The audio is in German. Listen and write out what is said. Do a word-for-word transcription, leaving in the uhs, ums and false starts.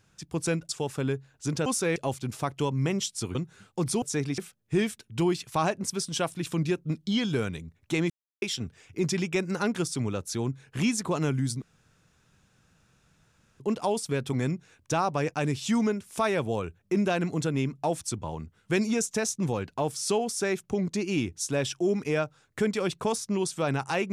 siebzig Prozent der Vorfälle sind tatsächlich auf den Faktor Mensch zurück. Und so tatsächlich hilft durch verhaltenswissenschaftlich fundierten E-Learning, Gamification, intelligenten Angriffssimulationen, Risikoanalysen und Auswertungen dabei eine Human Firewall in deinem Unternehmen aufzubauen. Wenn ihr es testen wollt, auf sosafe punkt de slash omr könnt ihr euch kostenlos für eine eigene